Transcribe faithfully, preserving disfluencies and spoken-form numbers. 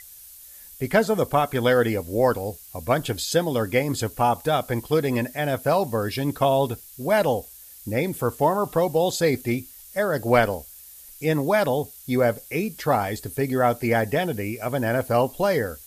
Because of the popularity of Wordle, a bunch of similar games have popped up, including an N F L version called Weddle, named for former Pro Bowl safety Eric Weddle. In Weddle, you have eight tries to figure out the identity of an N F L player.